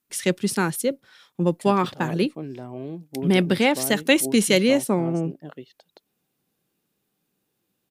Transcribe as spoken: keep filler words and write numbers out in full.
qui seraient plus sensibles. On va pouvoir en reparler. Mais bref, certains spécialistes ont...